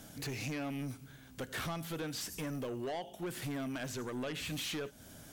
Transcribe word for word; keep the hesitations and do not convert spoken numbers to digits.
to him, the confidence in the walk with him as a relationship